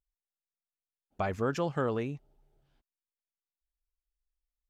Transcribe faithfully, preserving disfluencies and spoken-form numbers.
by Virgil Hurley,